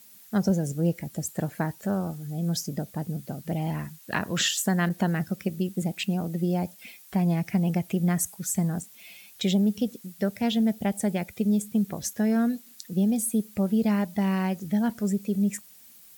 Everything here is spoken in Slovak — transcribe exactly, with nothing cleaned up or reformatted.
No to zase bude katastrofa, to nemusí dopadnúť dobre a, a už sa nám tam ako keby začne odvíjať tá nejaká negatívna skúsenosť. Čiže my keď dokážeme pracovať aktívne s tým postojom, vieme si povyrábať veľa pozitívnych